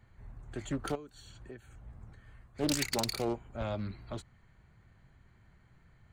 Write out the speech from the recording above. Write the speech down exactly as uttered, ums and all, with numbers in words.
the two codes, if maybe just one code. Um, I'll